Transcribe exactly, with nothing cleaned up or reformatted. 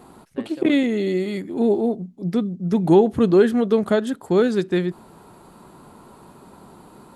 O que sete a oito. que. O, o- do, do gol pro dois mudou um bocado de coisa. Teve